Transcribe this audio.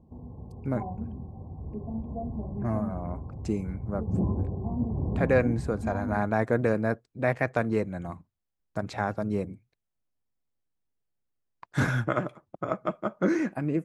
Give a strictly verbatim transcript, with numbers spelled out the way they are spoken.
มันอ๋อจริงแบบถ้าเดินสวนสาธารณะได้ก็เดินได้ได้แค่ตอนเย็นนะเนาะตอนเช้าตอนเย็นอันนี้